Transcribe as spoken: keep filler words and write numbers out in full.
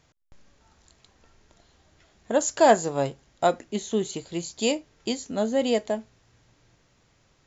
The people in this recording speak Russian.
рассказывай об иисусе христе из назарета